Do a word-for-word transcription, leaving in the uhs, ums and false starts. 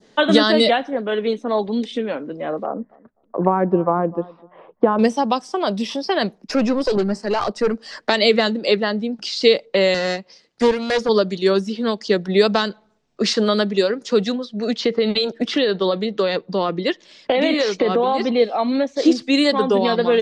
Arada mesela Yani gerçekten böyle bir insan olduğunu düşünmüyorum dünyada ben. vardır vardır. Ya mesela baksana, düşünsene, çocuğumuz olur mesela, atıyorum ben evlendim, evlendiğim kişi e, görünmez olabiliyor, zihin okuyabiliyor, ben ışınlanabiliyorum. Çocuğumuz bu üç yeteneğin üçüyle de doğabilir, doya- doğabilir. Evet Biriyle de işte doğabilir, doğabilir ama mesela hiçbiriyle şu de an dünyada böyle doğamaz.